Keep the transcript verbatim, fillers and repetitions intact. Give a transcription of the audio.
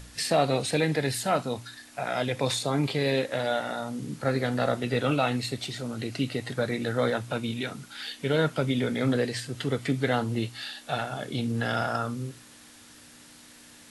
Esatto, se l'è interessato, eh, le posso anche ehm, pratica andare a vedere online se ci sono dei ticket per il Royal Pavilion. Il Royal Pavilion è una delle strutture più grandi eh, in, ehm,